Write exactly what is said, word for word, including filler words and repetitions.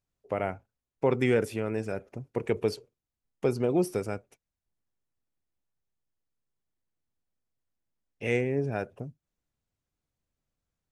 para, por diversión, exacto, porque pues, pues me gusta, exacto, exacto.